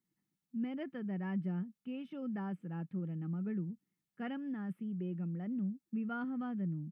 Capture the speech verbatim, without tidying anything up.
ಮೆರತದ ರಾಜ ಕೇಶೋದಾಸ್ ರಾಥೋರನ ಮಗಳು ಕರಮ್ನಾಸಿ ಬೇಗಂಳನ್ನು ವಿವಾಹವಾದನು.